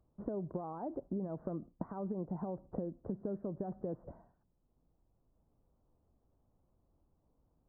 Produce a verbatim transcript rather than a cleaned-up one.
so broad, you know, from housing to health to, to social justice.